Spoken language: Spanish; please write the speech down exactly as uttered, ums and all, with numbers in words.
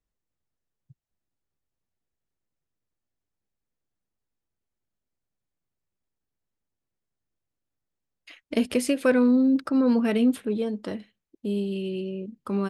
Es que sí fueron como mujeres influyentes y como